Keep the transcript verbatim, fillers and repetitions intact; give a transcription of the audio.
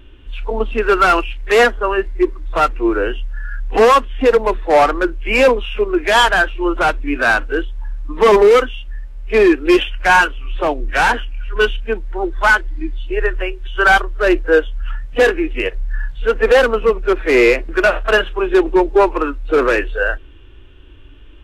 como cidadãos peçam esse tipo de faturas, pode ser uma forma de eles sonegar às suas atividades valores que, neste caso, são gastos, mas que, pelo facto de existirem, têm que gerar receitas. Quer dizer, se tivermos um café, que não aparece, por exemplo, com compra de cerveja,